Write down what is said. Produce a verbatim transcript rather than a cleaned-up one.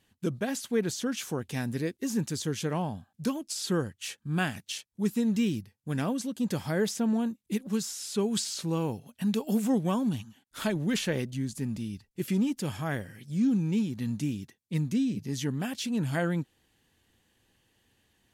The best way to search for a candidate isn't to search at all. Don't search, match with Indeed. When I was looking to hire someone, it was so slow and overwhelming. I wish I had used Indeed. If you need to hire, you need Indeed. Indeed is your matching and hiring